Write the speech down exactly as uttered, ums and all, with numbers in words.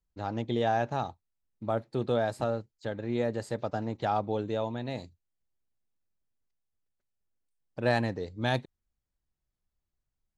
नहाने के लिए आया था। बट तू तो ऐसा चढ़ रही है जैसे पता नहीं क्या बोल दिया हो मैंने। रहने दे मैं।